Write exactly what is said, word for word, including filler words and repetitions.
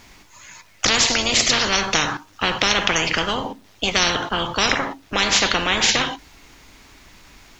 Tres ministres a l'altar, el pare predicador, i dalt el cor, manxa que manxa.